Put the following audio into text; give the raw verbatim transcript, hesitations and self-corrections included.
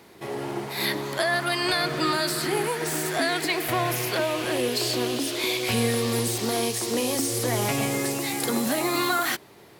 But we're not machines searching for solutions. Humans makes mistakes. Don't blame my